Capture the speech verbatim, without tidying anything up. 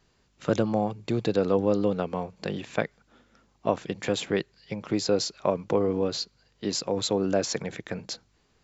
Furthermore, due to the lower loan amount the effect of interest rate increases on borrowers is also less significant